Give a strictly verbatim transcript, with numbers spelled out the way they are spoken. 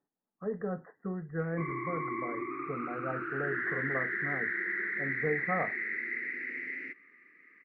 I got two giant bug bites on my right leg from last night, and they hurt.